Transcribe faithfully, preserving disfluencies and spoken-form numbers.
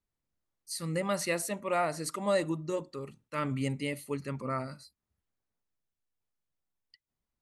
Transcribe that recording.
Son demasiadas temporadas. Es como The Good Doctor. También tiene full temporadas.